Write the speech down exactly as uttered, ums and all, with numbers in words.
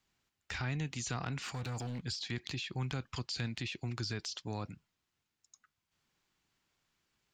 Keine dieser Anforderungen ist wirklich hundertprozentig umgesetzt worden.